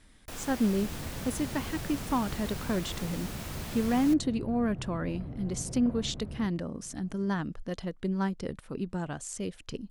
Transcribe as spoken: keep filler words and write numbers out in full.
Suddenly, as if a happy thought had occurred to him, he ran to the oratory and extinguished the candles and the lamp that had been lighted for Ibarra's safety.